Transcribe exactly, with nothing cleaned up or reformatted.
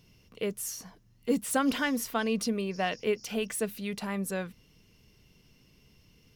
it's it's sometimes funny to me that it takes a few times of